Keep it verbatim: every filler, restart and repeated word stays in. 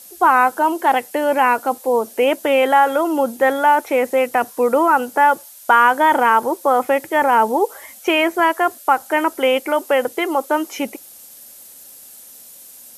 పాకం కరెక్ట్గా రాకపోతే పేలాలు ముద్దల్లా చేసేటప్పుడు అంతా బాగా రావు, పర్ఫెక్ట్గా రావు. చేశాక పక్కన ప్లేట్లో పెడితే మొత్తం చితి